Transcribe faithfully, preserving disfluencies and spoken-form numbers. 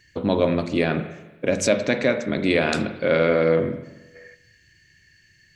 magamnak ilyen recepteket, meg ilyen ö,